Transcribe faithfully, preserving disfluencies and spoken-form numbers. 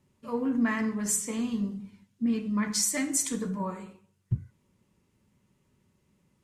The old man was saying made much sense to the boy.